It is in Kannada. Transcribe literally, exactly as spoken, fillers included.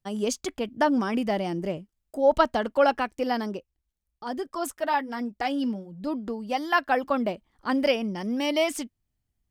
ಎಷ್ಟ್ ಕೆಟ್ದಾಗ್ ಮಾಡಿದಾರೆ ಅಂದ್ರೆ ಕೋಪ ತಡ್ಕೊಳಕ್ಕಾಗ್ತಿಲ್ಲ ನಂಗೆ. ಅದ್ಕೋಸ್ಕರ ನನ್ ಟೈಮು, ದುಡ್ಡು ಎಲ್ಲ ಕಳ್ಕೊಂಡೆ ಅಂದ್ರೆ ನನ್ಮೇಲೇ ಸಿಟ್